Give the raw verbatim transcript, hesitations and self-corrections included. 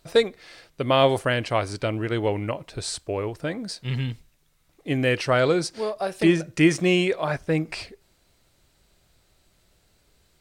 I think the Marvel franchise has done really well not to spoil things mm-hmm. in their trailers. Well, I think Dis- Disney, I think,